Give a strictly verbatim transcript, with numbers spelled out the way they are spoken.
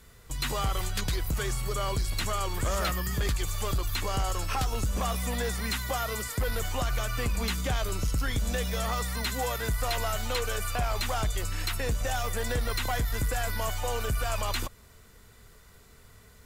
Bottom, you get faced with all these problems, uh. trying to make it from the bottom. Hollows pop soon as we spot them. Spin the block, I think we got them. Street nigga, hustle war, that's all I know, that's how I'm rocking. Ten thousand in the pipe, the size my phone inside my pocket.